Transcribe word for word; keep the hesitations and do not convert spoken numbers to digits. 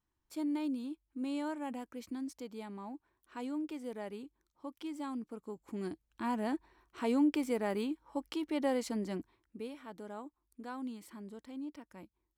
चेन्नाईनि मेयर राधाकृष्णन स्टेडियामआव हायुं गेजेरारि हकी जाउनफोरखौ खुङो आरो हायुं गेजेरारि हकी फेडारेशनजों बे हादोराव गावनि सानज'थायनि थाखाय